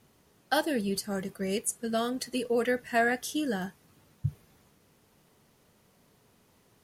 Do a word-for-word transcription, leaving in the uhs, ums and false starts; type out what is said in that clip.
Other eutardigrades belong to the order Parachila.